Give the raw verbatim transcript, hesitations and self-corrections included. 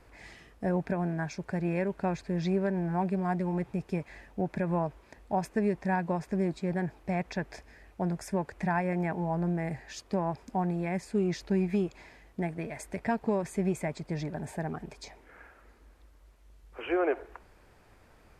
upravo na našu karijeru, kao što je Živan, mnogi mlade umetnike upravo ostavio trag, ostavljajući jedan pečat onog svog trajanja u onome što oni jesu i što i vi negde jeste. Kako se vi sećate Živana Saramandića? Živan je